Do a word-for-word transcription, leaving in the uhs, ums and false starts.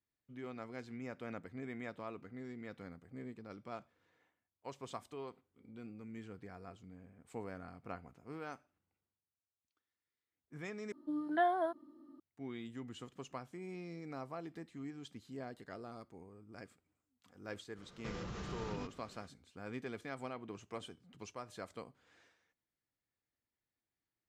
να βγάζει μία το ένα παιχνίδι, μία το άλλο παιχνίδι, μία το ένα παιχνίδι κτλ. Ως προς αυτό δεν νομίζω ότι αλλάζουν φοβερά πράγματα. Βέβαια δεν είναι που η Ubisoft προσπαθεί να βάλει τέτοιου είδους στοιχεία και καλά από live, live service game στο, στο Assassin's. Δηλαδή η τελευταία φορά που το προσπάθησε αυτό